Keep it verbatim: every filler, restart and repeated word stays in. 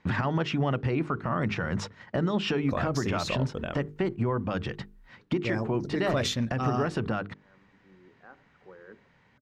how much you want to pay for car insurance, and they'll show you Glad coverage options that fit your budget. Get yeah, your quote today question. at progressive dot com. Uh,